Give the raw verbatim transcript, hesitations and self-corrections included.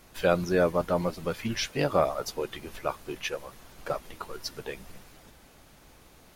Fernseher war damals aber viel schwerer als heutige Flachbildschirme, gab Nicole zu bedenken.